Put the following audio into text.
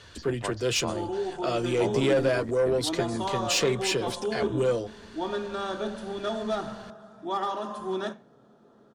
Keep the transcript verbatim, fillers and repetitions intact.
pretty traditional. Uh, the idea that werewolves can, can shapeshift at will.